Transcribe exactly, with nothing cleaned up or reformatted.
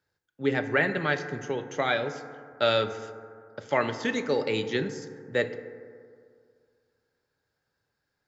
We have randomized controlled trials of pharmaceutical agents that